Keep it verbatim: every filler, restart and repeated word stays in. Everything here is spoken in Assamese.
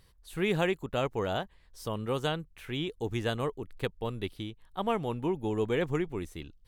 শ্ৰীহাৰিকোটাৰ পৰা চন্দ্ৰযান থ্ৰী অভিযানৰ উৎক্ষেপণ দেখি আমাৰ মনবোৰ গৌৰৱেৰে ভৰি পৰিছিল।